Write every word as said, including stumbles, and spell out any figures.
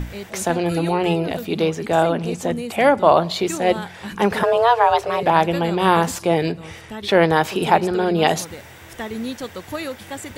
seven in the morning a few days ago, and he said, terrible. And she said, I'm coming over with my bag and my mask, and sure enough, he had pneumonia.